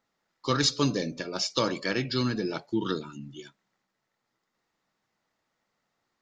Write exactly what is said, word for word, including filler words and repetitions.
Corrispondente alla storica regione della Curlandia.